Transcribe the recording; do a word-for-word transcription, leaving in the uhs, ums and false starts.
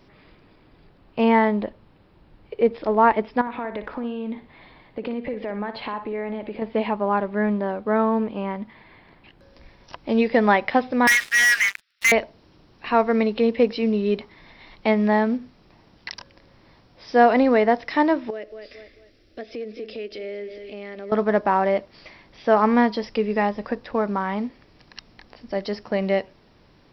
And it's a lot. It's not hard to clean. The guinea pigs are much happier in it because they have a lot of room to roam, and and you can like customize them and fit however many guinea pigs you need in them. So anyway, that's kind of what, what, what a C N C cage is and a little bit about it. So I'm going to just give you guys a quick tour of mine since I just cleaned it.